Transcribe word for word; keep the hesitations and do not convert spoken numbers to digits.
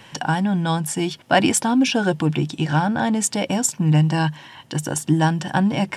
neunzehnhunderteinundneunzig war die Islamische Republik Iran eines der ersten Länder, das das Land anerkannte